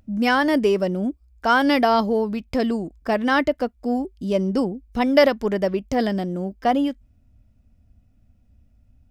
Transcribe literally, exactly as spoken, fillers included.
ಜ್ಞಾನದೇವನು ಕಾನಡಾಹೋ ವಿಠ್ಠಲೂ ಕರ್ನಾಟಕಕ್ಕೂ ಎಂದು ಪಂಢರಪುರದ ವಿಠ್ಠಲನನ್ನು ಕರೆಯುತ್ತಾನೆ.